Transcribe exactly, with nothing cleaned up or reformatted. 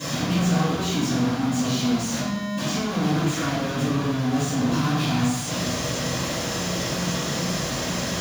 These are issues or not issues. Tune in on Friday to listen to podcasts.